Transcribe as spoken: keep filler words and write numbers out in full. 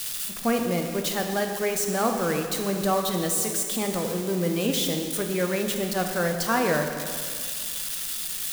appointment which had led Grace Melbury to indulge in a six-candle illumination for the arrangement of her attire,